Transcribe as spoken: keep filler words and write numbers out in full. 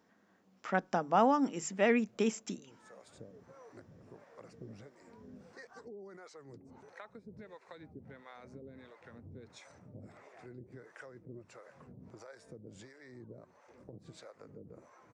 Prata Bawang is very tasty. Kako se treba obhoditi prema zelenilu, prema cveću? Prilike kao i prema čoveku. Zaista da živi i da osjeća da, da, da